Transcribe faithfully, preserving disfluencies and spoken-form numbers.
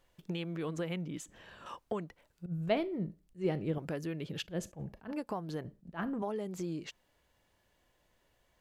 nehmen wie unsere Handys. Und wenn Sie an Ihrem persönlichen Stresspunkt angekommen sind, dann wollen Sie